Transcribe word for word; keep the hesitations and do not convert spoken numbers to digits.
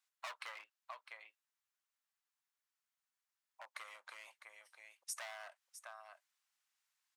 Ok, ok, ok, ok, ok, ok. Está, está,